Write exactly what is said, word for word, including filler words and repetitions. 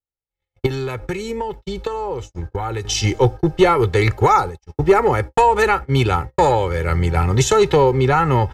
Il primo titolo sul quale ci occupiamo, del quale ci occupiamo, è Povera Milano. Povera Milano. Di solito Milano